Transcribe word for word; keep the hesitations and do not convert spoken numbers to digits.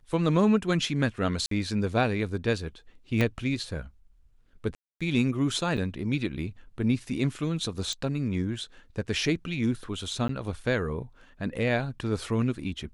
From the moment when she met Ramesses in the valley of the desert, he had pleased her. But the feeling grew silent immediately beneath the influence of the stunning news that the shapely youth was a son of a pharaoh and heir to the throne of Egypt.